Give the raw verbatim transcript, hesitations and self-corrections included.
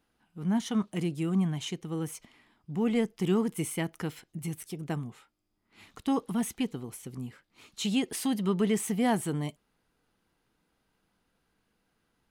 В нашем регионе насчитывалось более трех десятков детских домов. Кто воспитывался в них, чьи судьбы были связаны